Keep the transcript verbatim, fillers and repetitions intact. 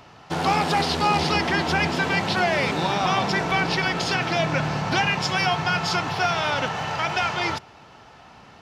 Bartosz Smarslik who takes the victory. Wow. Martin Vaculik second, then it's Leon Madsen third, and that means